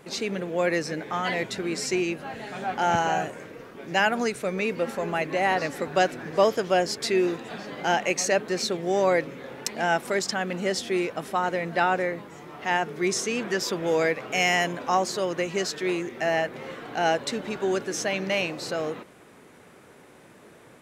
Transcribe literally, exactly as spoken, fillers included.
Achievement Award is an honor to receive, uh, not only for me, but for my dad and for both, both of us to uh, accept this award. Uh, first time in history, a father and daughter have received this award, and also the history that uh, two people with the same name. So